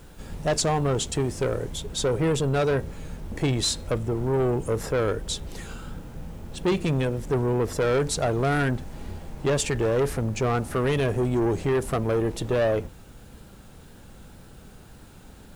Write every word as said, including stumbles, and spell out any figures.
That's almost two-thirds. So here's another piece of the rule of thirds. Speaking of the rule of thirds, I learned yesterday from John Farina, who you will hear from later today,